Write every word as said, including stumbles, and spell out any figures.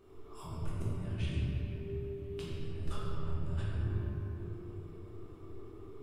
rempli d'énergie qui pénétre dans ton âme.